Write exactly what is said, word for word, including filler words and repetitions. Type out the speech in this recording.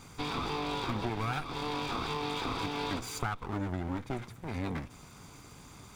You do that, you can slap it whenever you want to. It's very handy.